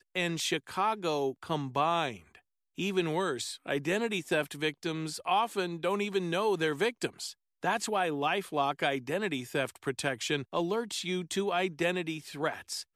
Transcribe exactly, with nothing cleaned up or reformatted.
and Chicago combined. Even worse, identity theft victims often don't even know they're victims. That's why LifeLock Identity Theft Protection alerts you to identity threats